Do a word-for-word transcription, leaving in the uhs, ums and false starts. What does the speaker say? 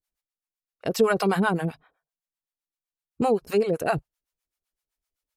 Jag tror att de är här nu. Motvilligt upp.